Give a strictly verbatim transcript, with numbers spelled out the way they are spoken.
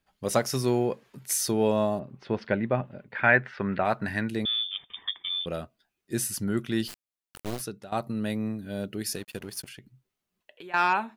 Was sagst du so zur, zur Skalierbarkeit, zum Datenhandling? Oder ist es möglich, große Datenmengen äh, durch Zapier durchzuschicken? Ja,